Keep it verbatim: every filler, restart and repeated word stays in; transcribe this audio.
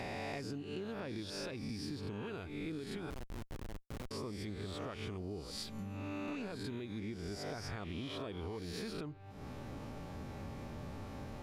as an innovative safety system winner in the two Challenging Construction Awards. We hope to meet with you to discuss how the insulated hoarding system